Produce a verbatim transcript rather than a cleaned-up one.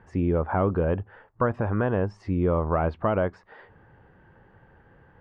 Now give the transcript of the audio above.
C E O of How Good, Bertha Jimenez, C E O of Rise Products,